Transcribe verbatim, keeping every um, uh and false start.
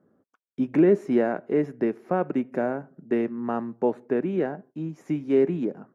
Iglesia es de fábrica de mampostería y sillería.